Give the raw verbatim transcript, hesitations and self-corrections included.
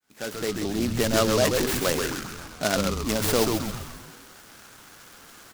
because they believed in a legislature. Um, you know, so